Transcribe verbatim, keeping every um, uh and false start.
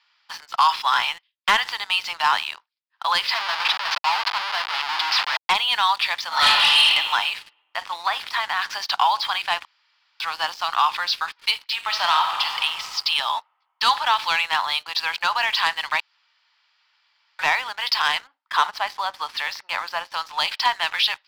lessons offline, and it's an amazing value. A lifetime membership has all twenty-five languages for any and all trips and languages in life. That's a lifetime access to all twenty-five languages Rosetta Stone offers for fifty percent off, which is a steal. Don't put off learning that language. There's no better time than right now. For very limited time, Comments by Celebs listeners can get Rosetta Stone's lifetime membership